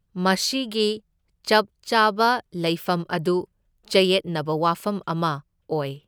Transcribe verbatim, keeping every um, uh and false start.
ꯃꯁꯤꯒꯤ ꯆꯞ ꯆꯥꯕ ꯂꯩꯐꯝ ꯑꯗꯨ ꯆꯌꯦꯠꯅꯕ ꯋꯥꯐꯝ ꯑꯃ ꯑꯣꯏ꯫